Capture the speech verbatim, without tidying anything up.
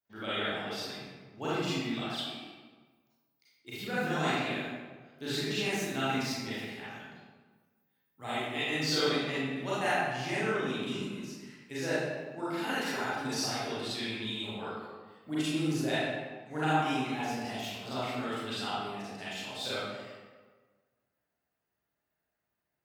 Everybody right now listening, what did you do last week? If you have no idea, there's a good chance that nothing significant happened, right? And, and so, and, and what that generally means is that we're kind of trapped in this cycle of just doing menial work, which means that we're not being as intentional. As entrepreneurs, we're just not being as intentional. So